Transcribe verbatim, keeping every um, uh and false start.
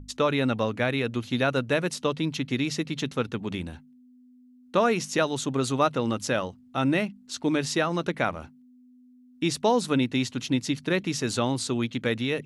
История на България до хиляда деветстотин четиридесет и четвърта година. То е изцяло с образователна цел, а не с комерциална такава. Използваните източници в трети сезон са Уикипедия